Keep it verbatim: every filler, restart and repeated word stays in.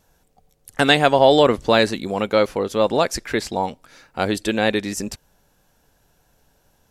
And they have a whole lot of players that you want to go for as well. The likes of Chris Long, uh, who's donated his entire